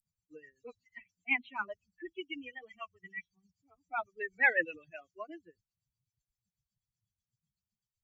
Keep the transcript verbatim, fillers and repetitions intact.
Liz. Well, Aunt Charlotte, could you give me a little help with the next one? Well, probably very little help. What is it?